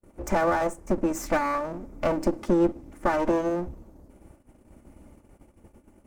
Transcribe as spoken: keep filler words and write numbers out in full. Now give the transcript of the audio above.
tell us to be strong and to keep fighting